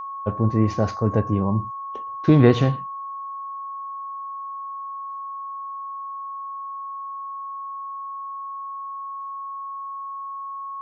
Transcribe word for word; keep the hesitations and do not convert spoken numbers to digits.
dal punto di vista ascoltativo. Tu invece?